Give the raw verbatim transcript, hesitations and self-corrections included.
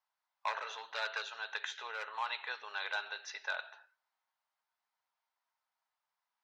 El resultat és una textura harmònica d'una gran densitat.